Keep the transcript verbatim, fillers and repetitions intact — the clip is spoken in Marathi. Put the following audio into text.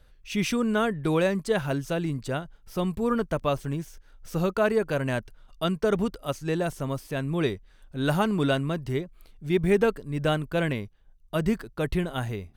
शिशूंना डोळ्यांच्या हालचालींच्या संपूर्ण तपासणीस सहकार्य करण्यात अंतर्भूत असलेल्या समस्यांमुळे लहान मुलांमध्ये विभेदक निदान करणे अधिक कठीण आहे.